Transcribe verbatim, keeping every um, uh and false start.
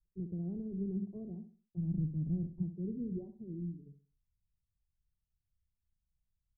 Me quedaban algunas horas para recorrer aquel villaje indio.